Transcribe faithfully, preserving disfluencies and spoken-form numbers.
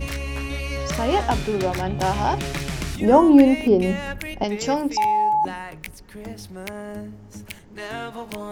Syed Abdul Rahman Taha, Yong Yun Pin, and Chong